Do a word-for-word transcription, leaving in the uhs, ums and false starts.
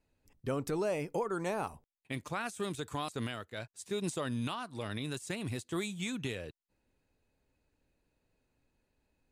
Don't delay. Order now. In classrooms across America, students are not learning the same history you did.